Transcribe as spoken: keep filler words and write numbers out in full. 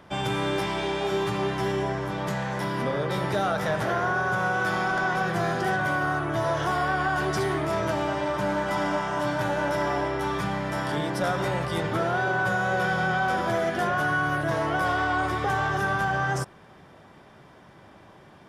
meninggalkan ada dan belahan jiwa. Kita mungkin berbeda dalam bahasa.